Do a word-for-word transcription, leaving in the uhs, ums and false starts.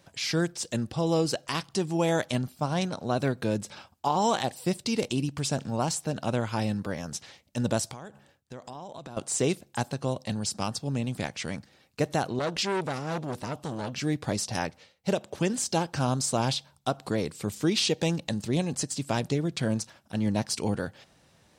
Shirts and polos, activewear, and fine leather goods, all at fifty to eighty percent less than other high-end brands. And the best part? They're all about safe, ethical, and responsible manufacturing. Get that luxury vibe without the luxury price tag. Hit up quince.com slash upgrade for free shipping and three sixty-five day returns on your next order.